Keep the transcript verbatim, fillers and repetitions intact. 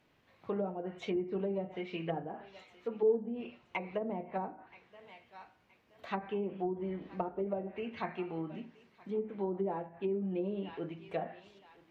হলো আমাদের ছেড়ে চলে গেছে সেই দাদা। তো বৌদি একদম একা থাকে, বৌদির বাপের বাড়িতেই থাকে বৌদি, যেহেতু বৌদির আর কেউ নেই ওদিককার।